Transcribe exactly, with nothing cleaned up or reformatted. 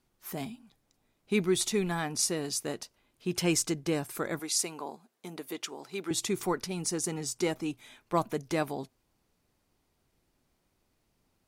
thing. Hebrews two nine says that he tasted death for every single individual. Hebrews two fourteen says in his death he brought the devil